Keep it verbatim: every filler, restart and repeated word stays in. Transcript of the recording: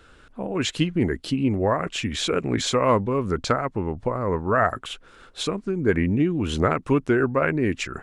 Always keeping a keen watch, he suddenly saw above the top of a pile of rocks something that he knew was not put there by nature.